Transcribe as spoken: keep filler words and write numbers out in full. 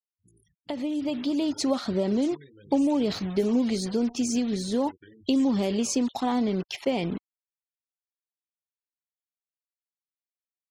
Abrid agila yettwaxdamen, umur ixeddem ugezdu n Tizi Wezzu, imuhal-is imeqqranen kfan.